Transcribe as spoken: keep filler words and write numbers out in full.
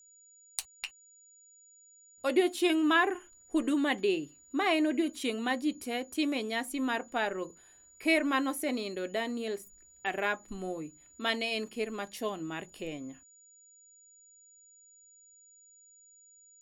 Odiochieng' mar Huduma Day. Ma en odiochieng' ma ji te time nyasi mar paro ker manosenindo Daniel Arap Moi, mane en ker machon mar Kenya.